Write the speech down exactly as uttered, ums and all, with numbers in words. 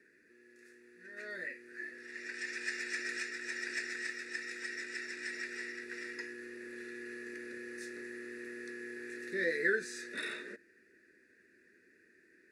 Okay, here's